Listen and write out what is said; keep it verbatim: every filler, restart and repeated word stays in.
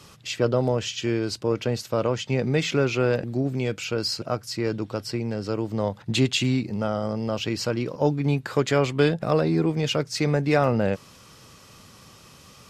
Świadomość społeczeństwa rośnie. Myślę, że głównie przez akcje edukacyjne zarówno dzieci na naszej sali Ognik chociażby, ale i również akcje medialne.